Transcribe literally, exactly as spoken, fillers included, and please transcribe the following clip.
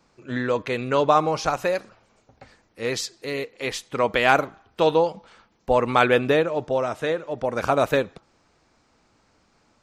lo que no vamos a hacer es eh, estropear todo por malvender o por hacer o por dejar de hacer.